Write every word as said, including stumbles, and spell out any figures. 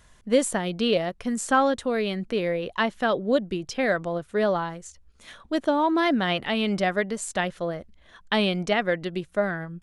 This idea, consolatory in theory, I felt would be terrible if realized. With all my might I endeavored to stifle it. I endeavored to be firm.